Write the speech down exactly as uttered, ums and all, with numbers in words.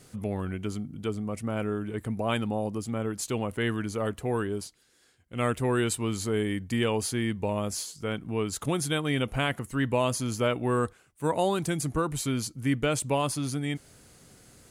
born. It doesn't it doesn't much matter. I combine them all. It doesn't matter. It's still my favorite is Artorias. And Artorias was a D L C boss that was coincidentally in a pack of three bosses that were, for all intents and purposes, the best bosses in the